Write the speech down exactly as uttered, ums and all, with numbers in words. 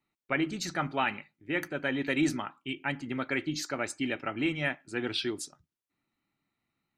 В политическом плане век тоталитаризма и антидемократического стиля правления завершился.